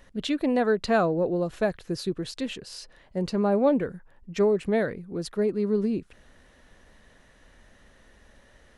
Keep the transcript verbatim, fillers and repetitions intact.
But you can never tell what will affect the superstitious, and to my wonder, George Merry was greatly relieved.